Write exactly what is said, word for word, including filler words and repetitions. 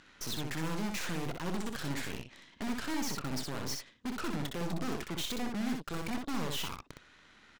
were drawn their trade out of the country, and the consequence was we couldn't build a boat which didn't look like an oil shop.